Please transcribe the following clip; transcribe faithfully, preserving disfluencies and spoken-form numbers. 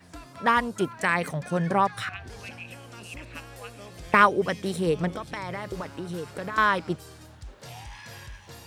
ด้านจิตใจของคนรอบข้างด้วยในช่วงนี้นะคะดาวอุบัติเหตุมันก็แปลได้อุบัติเหตุก็ได้ปิด